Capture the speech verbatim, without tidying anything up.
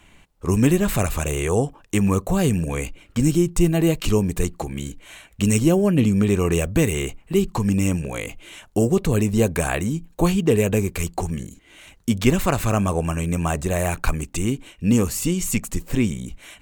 Rumĩrĩra barabara ĩyo ĩmwe kwa ĩmwe nginyagia itĩna rĩa kilomita ikũmi nginyagia wone riumĩrĩro rĩa mbere rĩa ikũmi na ĩmwe. Ũgũtwarithia ngari kwa ihinda rĩa ndagĩka ikũmi. Ingĩra barabara magomano-inĩ ma njĩra ya Kamĩtĩ nĩyo C sixty-three